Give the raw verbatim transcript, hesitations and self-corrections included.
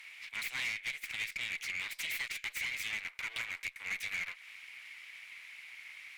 Vo svojej vedecko-výskumnej činnosti sa špecializuje na problematiku medzinárodného